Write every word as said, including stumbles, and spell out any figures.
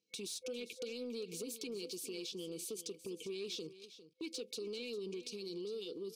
to strike down the existing legislation on assisted procreation, which up till now under Tony Law was